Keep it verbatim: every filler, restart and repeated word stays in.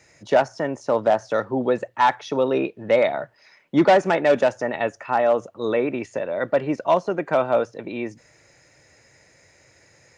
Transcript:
Justin Sylvester, who was actually there. You guys might know Justin as Kyle's lady sitter, but he's also the co-host of E's